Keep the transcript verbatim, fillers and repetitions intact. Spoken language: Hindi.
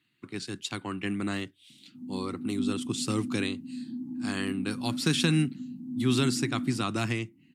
कैसे अच्छा कंटेंट बनाएं और अपने यूज़र्स को सर्व करें। एंड ऑब्सेशन यूज़र्स से काफ़ी ज़्यादा है,